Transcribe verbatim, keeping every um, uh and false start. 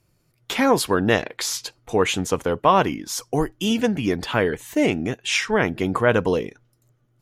Cows were next. Portions of their bodies, or even the entire thing, shrank incredibly.